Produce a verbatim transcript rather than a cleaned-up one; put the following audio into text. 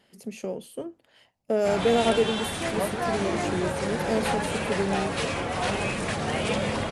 Geçmiş olsun. Ee, beraberinde sütlü sütlü görüşüyorsunuz. En son sütlü